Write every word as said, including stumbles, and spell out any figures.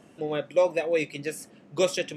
my blog. That way you can just go straight to